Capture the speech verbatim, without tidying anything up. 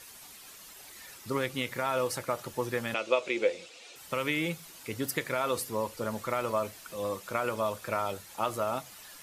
V druhej knihe Kráľov sa krátko pozrieme na dva príbehy. Prvý, keď ľudské kráľovstvo, ktorému kráľoval, kráľoval kráľ Aza,